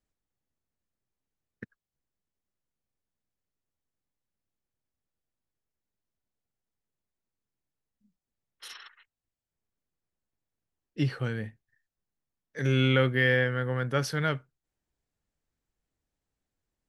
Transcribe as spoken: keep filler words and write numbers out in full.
Híjole. Lo que me comentaste una...